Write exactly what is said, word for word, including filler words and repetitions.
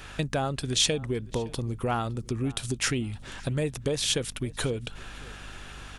went down to the shed we had built on the ground at the root of the tree and made the best shift we could.